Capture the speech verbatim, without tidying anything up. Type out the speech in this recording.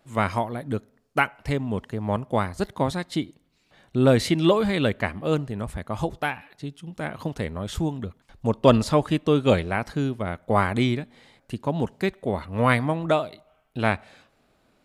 và họ lại được tặng thêm một cái món quà rất có giá trị. Lời xin lỗi hay lời cảm ơn thì nó phải có hậu tạ, chứ chúng ta không thể nói suông được. Một tuần sau khi tôi gửi lá thư và quà đi đó, thì có một kết quả ngoài mong đợi là